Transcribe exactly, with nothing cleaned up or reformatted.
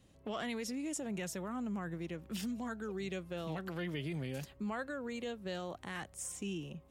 Well, anyways, if you guys haven't guessed it, we're on to Margarita, Margaritaville. Margaritaville. Margaritaville at sea.